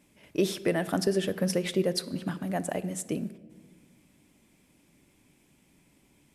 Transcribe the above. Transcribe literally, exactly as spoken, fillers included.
Ich bin ein französischer Künstler, ich stehe dazu und ich mache mein ganz eigenes Ding.